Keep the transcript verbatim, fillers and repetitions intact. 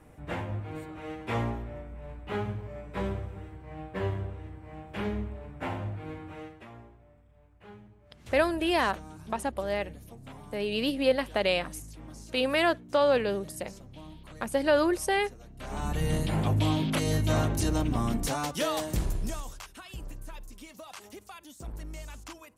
Pero un día vas a poder. Te dividís bien las tareas. Primero todo lo dulce. Haces lo dulce.